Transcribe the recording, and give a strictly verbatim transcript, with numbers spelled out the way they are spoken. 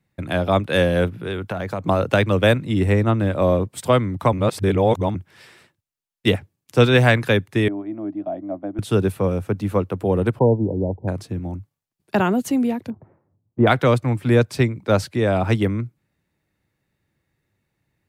Den er ramt af, øh, der er ikke ret meget, der er ikke noget vand i hanerne, og strømmen kommer også lidt overgående. Ja, så det her angreb, det er jo endnu i de rækken, og hvad betyder det for, for de folk, der bor der? Det prøver vi at jagte her til i morgen. Er der andre ting, vi jagter? Vi jagter også nogle flere ting, der sker herhjemme.